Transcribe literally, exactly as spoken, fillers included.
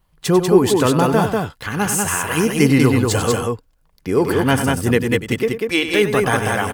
छेउको स्टलमा त खाना साह्रै तेरिलो हुन्छ हौ। त्यो खाना सम्झिने बित्तिकै पेटै बटारेर